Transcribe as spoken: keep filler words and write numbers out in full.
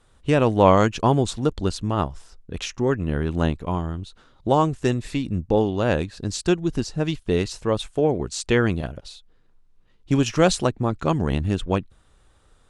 He had a large, almost lipless mouth, extraordinary lank arms, long thin feet and bow legs, and stood with his heavy face thrust forward, staring at us. He was dressed like Montgomery in his white